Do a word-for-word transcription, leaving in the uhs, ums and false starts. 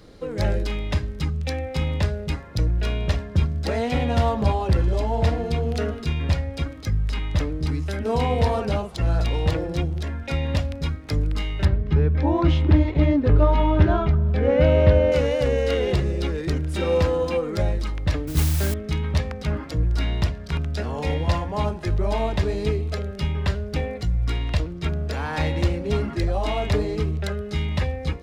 When I'm all alone, with no one of my own, they push me in the corner. Yeah, it's alright. Now I'm on the Broadway, riding in the hallway.